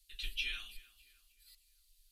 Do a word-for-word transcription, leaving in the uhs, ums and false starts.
to gel.